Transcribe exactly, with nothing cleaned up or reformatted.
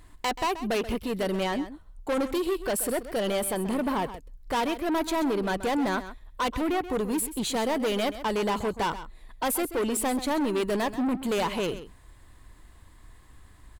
APEC बैठकीदरम्यान कोणतीही कसरत करण्यासंदर्भात कार्यक्रमाच्या निर्मात्यांना आठवड्यापूर्वीच इशारा देण्यात आलेला होता, असे पोलिसांच्या निवेदनात म्हटले आहे.